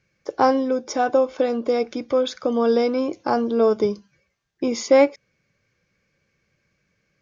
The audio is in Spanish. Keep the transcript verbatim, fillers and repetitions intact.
Han luchado frente a equipos como Lenny and Lodi y Sex